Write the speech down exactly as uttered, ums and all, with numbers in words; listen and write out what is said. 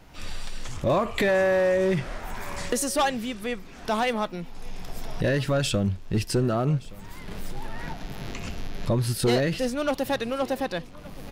Okay. Es ist so ein, wie wir daheim hatten. Ja, ich weiß schon. Ich zünde an. Kommst du zurecht? Ja, das ist nur noch der Fette, nur noch der Fette.